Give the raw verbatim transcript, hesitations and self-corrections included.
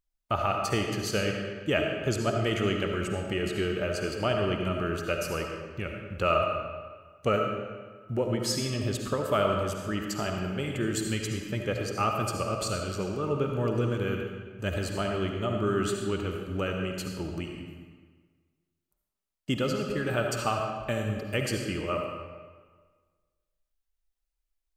a hot take to say, yeah, his major league numbers won't be as good as his minor league numbers. That's like, you know, duh. But what we've seen in his profile in his brief time in the majors makes me think that his offensive upside is a little bit more limited than his minor league numbers would have led me to believe. He doesn't appear to have top-end exit velo.